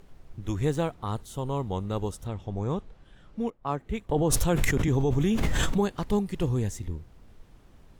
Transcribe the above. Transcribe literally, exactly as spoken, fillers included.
দুহেজাৰ আঠ চনৰ মন্দাৱস্থাৰ সময়ত মোৰ আৰ্থিক অৱস্থাৰ ক্ষতি হ'ব বুলি মই আতংকিত হৈ আছিলোঁ।